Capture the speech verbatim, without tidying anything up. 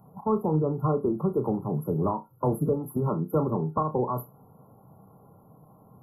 開放印太地區嘅共同承諾，杜斯丁此行將會同巴布亞